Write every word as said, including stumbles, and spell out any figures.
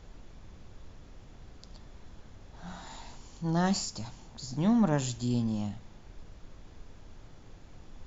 настя с днем рождения